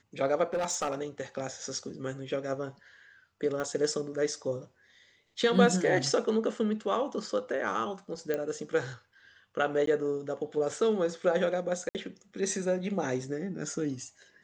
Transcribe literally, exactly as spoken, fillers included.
Jogava pela sala, né? Interclasse, essas coisas, mas não jogava pela seleção da escola. Tinha basquete, uhum. só que eu nunca fui muito alto, eu sou até alto, considerado assim para a média do, da população, mas para jogar basquete precisa de mais, né? Não é só isso.